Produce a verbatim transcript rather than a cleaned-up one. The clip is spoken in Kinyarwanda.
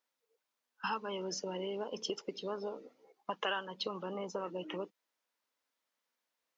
aho abayobozi bareba icyitwa ikibazo bataranacyumva neza bagahita